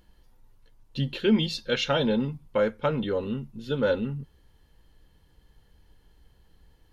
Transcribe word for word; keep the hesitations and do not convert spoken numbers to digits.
Die Krimis erscheinen bei Pandion Zimmern.